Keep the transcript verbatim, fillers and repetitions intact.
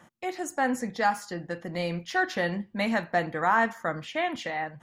It has been suggested that the name Churchin may have been derived from Shanshan,